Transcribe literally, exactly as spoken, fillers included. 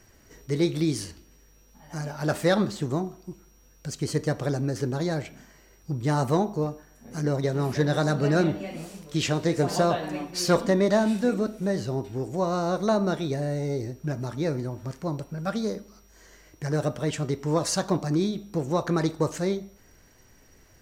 de l'église à la, à la ferme, souvent, parce que c'était après la messe de mariage, ou bien avant, quoi. Alors il y avait en général un bonhomme qui chantait comme ça, « Sortez mesdames de votre maison pour voir la mariée. » La mariée, ils n'ont pas de point, la mariée. Puis alors après, il chantait pour voir sa compagnie, pour voir comment elle est coiffée.